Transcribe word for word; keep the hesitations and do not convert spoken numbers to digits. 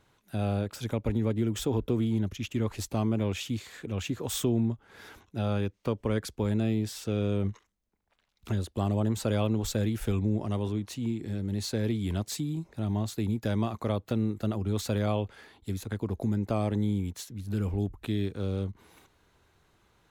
Jak jsi říkal, první dva díly už jsou hotový, na příští rok chystáme dalších, dalších osm. Je to projekt spojený s, s plánovaným seriálem nebo sérií filmů a navazující minisérií Jinací, která má stejný téma, akorát ten, ten audioseriál je víc tak jako dokumentární, víc, víc jde do hloubky